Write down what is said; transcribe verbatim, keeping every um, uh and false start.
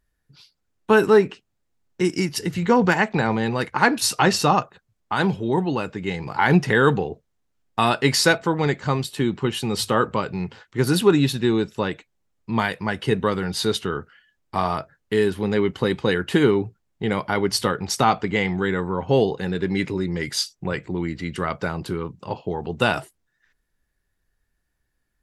But like, it, it's if you go back now, man, like I'm I suck. I'm horrible at the game. I'm terrible. Uh, except for when it comes to pushing the start button, because this is what I used to do with like my my kid brother and sister. Uh, is when they would play player two, you know, I would start and stop the game right over a hole, and it immediately makes like Luigi drop down to a, a horrible death.